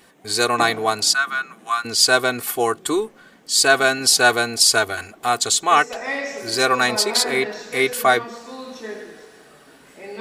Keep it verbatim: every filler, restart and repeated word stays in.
zero nine one seven one seven four two seven seven seven at sa Smart zero nine six eight eight five